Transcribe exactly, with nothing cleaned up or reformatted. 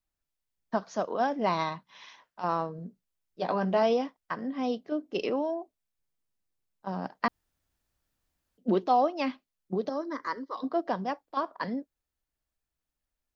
Thật sự á là, ờ, dạo gần đây á, ảnh hay cứ kiểu ờ, anh, buổi tối nha, buổi tối mà ảnh vẫn cứ cầm laptop ảnh